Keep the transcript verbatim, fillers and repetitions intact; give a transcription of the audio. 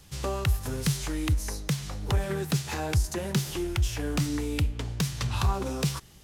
Of the streets where the past and future meet, hollow